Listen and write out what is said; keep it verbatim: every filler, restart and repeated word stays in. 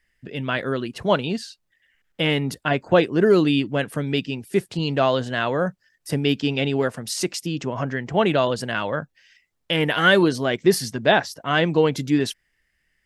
in my early twenties. And I quite literally went from making fifteen dollars an hour to making anywhere from sixty to one hundred twenty dollars an hour. And I was like, this is the best. I'm going to do this